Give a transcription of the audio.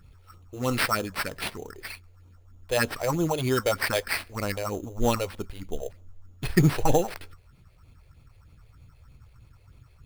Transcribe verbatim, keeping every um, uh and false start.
one-sided sex stories. That's, I only want to hear about sex when I know one of the people involved.